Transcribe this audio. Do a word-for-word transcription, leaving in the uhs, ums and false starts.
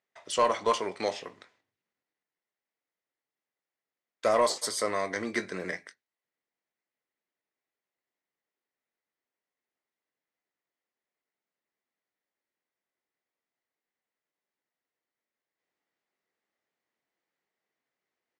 شهر حداشر واتناشر ده بتاع راس السنة، جميل جدا هناك.